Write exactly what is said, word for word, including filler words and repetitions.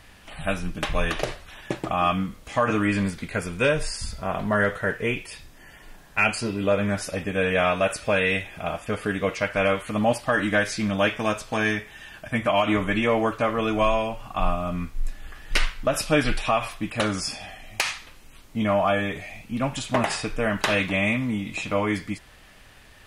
hasn't been played. Um, part of the reason is because of this. Uh, Mario Kart eight. Absolutely loving this. I did a uh, Let's Play. Uh, feel free to go check that out. For the most part, you guys seem to like the Let's Play. I think the audio video worked out really well. Um, Let's Plays are tough because, you know, I you don't just want to sit there and play a game. You should always be